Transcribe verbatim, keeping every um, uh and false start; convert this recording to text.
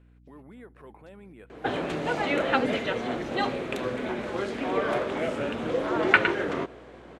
where we are proclaiming the authority. Do you have a suggestion? No.